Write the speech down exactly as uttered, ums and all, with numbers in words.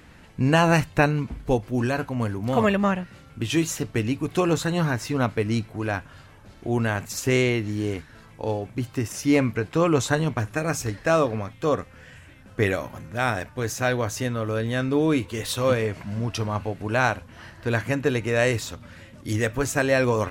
nada es tan popular como el humor. Como el humor. Yo hice películas, todos los años hacía una película, una serie, o viste siempre, todos los años para estar aceitado como actor. Pero nada, después salgo haciendo lo del ñandú y que eso es mucho más popular. Entonces la gente le queda eso. Y después sale algo